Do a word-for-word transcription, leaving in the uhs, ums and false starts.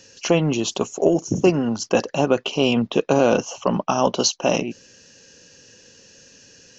strangest of all things that ever came to Earth from outer space.